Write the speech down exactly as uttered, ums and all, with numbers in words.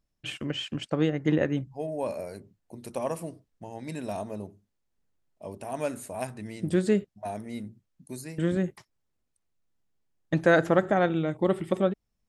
مش مش مش طبيعي الجيل القديم. هو آه، كنت تعرفه؟ ما هو مين اللي عمله؟ او اتعمل في عهد مين؟ جوزي. مع مين؟ جوزيه. جوزي. انت اتفرجت على الكوره في الفتره دي؟